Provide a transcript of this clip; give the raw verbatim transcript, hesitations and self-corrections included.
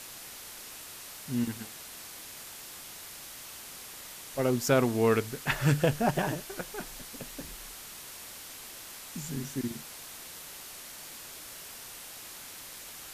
Uh-huh. Para usar Word. Sí, sí.